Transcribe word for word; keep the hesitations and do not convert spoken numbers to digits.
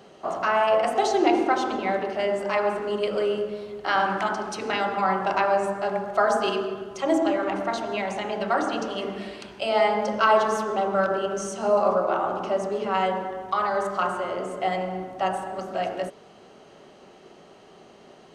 I, especially my freshman year, because I was immediately, um, not to toot my own horn, but I was a varsity tennis player my freshman year, so I made the varsity team, and I just remember being so overwhelmed because we had honors classes, and that was like this